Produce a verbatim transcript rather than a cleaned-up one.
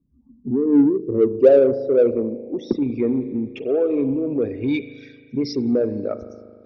thegga asragen ussigen n tɣuri n umehhi d iselmaden-a.